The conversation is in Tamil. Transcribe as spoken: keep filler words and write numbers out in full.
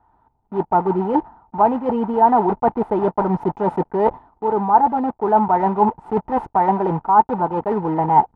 இப்பகுதியில் வணிக ரீதியான உற்பத்தி செய்யப்படும் சிட்ரஸுக்கு ஒரு மரபணு குளம் வழங்கும் சிட்ரஸ் பழங்களின் காட்டு வகைகள் உள்ளன.